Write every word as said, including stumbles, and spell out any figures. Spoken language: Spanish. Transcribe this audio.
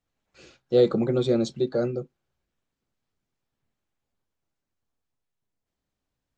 Y ahí como que nos iban explicando.